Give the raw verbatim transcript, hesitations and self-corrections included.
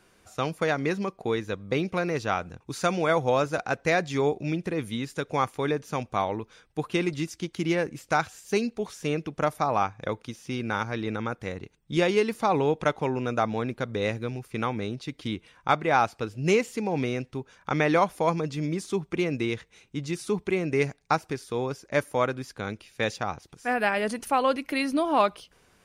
foi a mesma coisa, bem planejada. O Samuel Rosa até adiou uma entrevista com a Folha de São Paulo, porque ele disse que queria estar cem por cento para falar, é o que se narra ali na matéria. E aí ele falou para a coluna da Mônica Bergamo, finalmente, que, abre aspas, nesse momento, a melhor forma de me surpreender e de surpreender as pessoas é fora do Skank, fecha aspas. Verdade, a gente falou de crise no rock.